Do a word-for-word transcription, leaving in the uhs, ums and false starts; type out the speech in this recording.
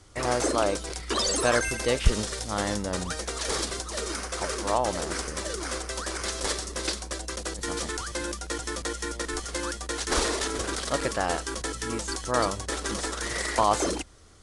it has like better prediction time than Brawl Master. Or something. Look at that. He's pro. He's awesome.